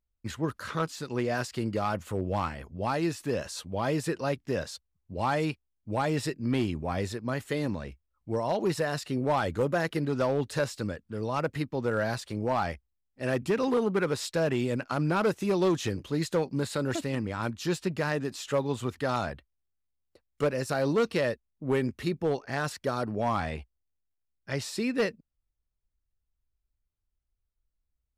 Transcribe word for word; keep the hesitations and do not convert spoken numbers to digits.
is we're constantly asking God for why. Why is this? Why is it like this? Why, why is it me? Why is it my family? We're always asking why. Go back into the Old Testament. There are a lot of people that are asking why. And I did a little bit of a study, and I'm not a theologian. Please don't misunderstand me. I'm just a guy that struggles with God. But as I look at when people ask God why, I see that